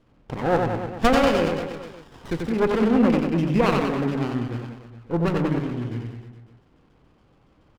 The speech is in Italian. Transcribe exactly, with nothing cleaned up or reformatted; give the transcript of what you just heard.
Prove? Parole! Se scrivo tre numeri, il diavolo me ne mangia. O banalmente.